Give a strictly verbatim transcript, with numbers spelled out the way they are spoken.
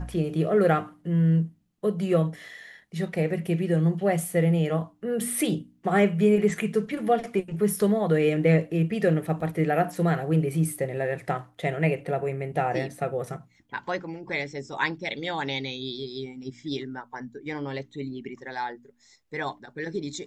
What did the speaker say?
Tieni. Allora, mh, oddio, dici ok, perché Pietro non può essere nero? Mm, sì, ma è- viene descritto più volte in questo modo ed è- e Piton fa parte della razza umana, quindi esiste nella realtà. Cioè, non è che te la puoi inventare, Sì, sta cosa. ma poi comunque nel senso anche Hermione nei, nei film, quanto, io non ho letto i libri tra l'altro, però da quello che dici